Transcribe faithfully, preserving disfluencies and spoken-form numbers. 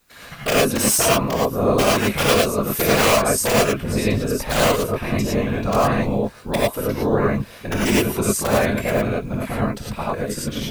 As is some of the lovely colours of a fair eye spotted present as tales of a painting and dying, or wrath of a drawing, and beautiful display in a cabinet in the current pub exhibition.